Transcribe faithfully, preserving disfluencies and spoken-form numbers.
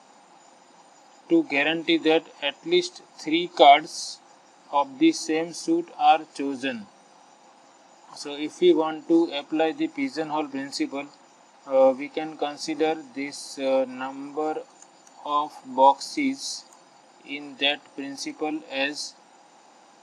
to guarantee that at least three cards of the same suit are chosen. So if we want to apply the pigeonhole principle, uh, we can consider this uh, number of boxes in that principle as